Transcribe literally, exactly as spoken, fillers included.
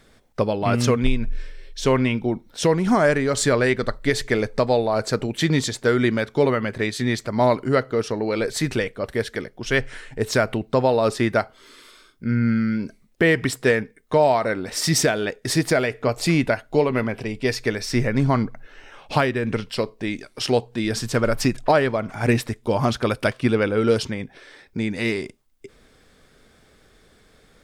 tavallaan, mm. että se on niin, se on, niin kuin, se on ihan eri asia leikata keskelle tavallaan, että sä tuut sinisestä yli, meet kolme metriä sinistä maal- hyökkäysalueelle, sit leikkaat keskelle, kuin se, että sä tuut tavallaan siitä mm, P-pisteen kaarelle sisälle, sit sä leikkaat siitä kolme metriä keskelle siihen ihan high-end slottiin, ja sit sä vedät siitä aivan ristikkoa hanskalle tai kilvelle ylös, niin, niin ei,